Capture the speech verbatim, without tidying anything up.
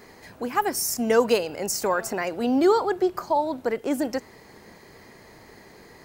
We have a snow game in store tonight. We knew it would be cold, but it isn't